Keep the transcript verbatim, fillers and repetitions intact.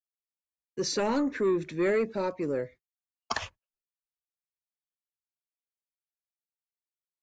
The song proved very popular.